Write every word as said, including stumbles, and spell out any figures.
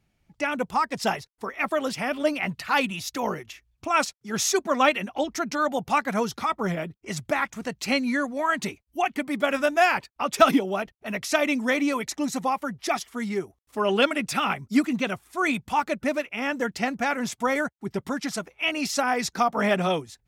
down to pocket size for effortless handling and tidy storage. Plus, your super light and ultra-durable pocket hose Copperhead is backed with a ten-year warranty. What could be better than that? I'll tell you what, an exciting radio-exclusive offer just for you. For a limited time, you can get a free pocket pivot and their ten-pattern sprayer with the purchase of any size Copperhead hose.